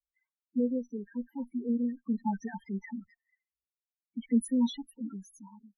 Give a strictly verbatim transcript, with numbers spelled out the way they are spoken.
Möge es den Tod von Edel und heute auf den Tod. Ich bin zu Erschöpfung auszuharren.